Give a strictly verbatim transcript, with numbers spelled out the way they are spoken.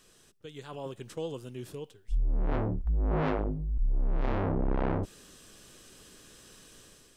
But you have all the control of the new filters.